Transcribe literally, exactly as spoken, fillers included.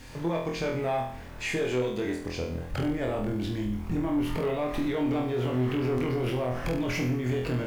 Była potrzebna, świeży oddech jest potrzebny. Premiera bym zmienił. Nie mamy sporo lat i on dla mnie zrobił dużo, dużo zła, podnosząc mi wiekiem.